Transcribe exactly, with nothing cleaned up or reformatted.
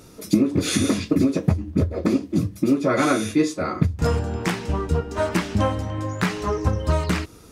mucha, muchas ganas de fiesta.